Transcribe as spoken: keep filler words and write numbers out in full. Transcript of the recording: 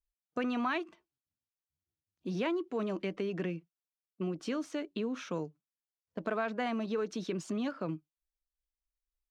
Понимает? Я не понял этой игры. Смутился и ушел. Сопровождаемый его тихим смехом,